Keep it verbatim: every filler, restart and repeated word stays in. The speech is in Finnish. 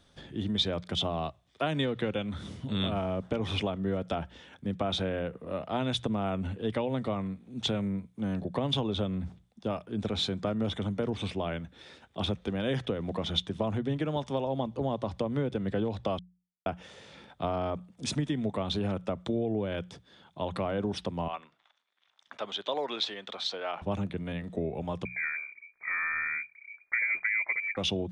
ihmisiä, jotka saa äänioikeuden mm. ää, perustuslain myötä, niin pääsee äänestämään, eikä ollenkaan sen niin kuin kansallisen ja intressin tai myöskään sen perustuslain asettamien ehtojen mukaisesti, vaan hyvinkin omalla tavalla oman, omaa tahtoa myöten, mikä johtaa ää, Smithin mukaan siihen, että puolueet alkaa edustamaan tämmöisiä taloudellisia intressejä, varsinkin niin kuin omalta